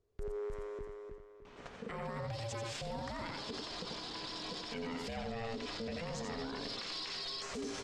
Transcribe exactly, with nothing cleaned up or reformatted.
I want to make you feel good. And I feel good because I want it.